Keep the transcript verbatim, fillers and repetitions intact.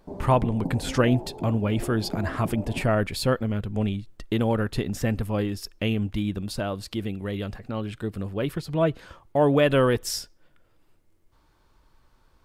problem with constraint on wafers and having to charge a certain amount of money in order to incentivize A M D themselves giving Radeon Technologies Group enough wafer supply, or whether it's